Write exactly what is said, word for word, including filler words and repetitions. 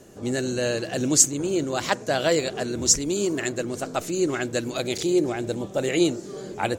من المسلمين وحتى غير المسلمين، عند المثقفين وعند المؤرخين وعند المطلعين على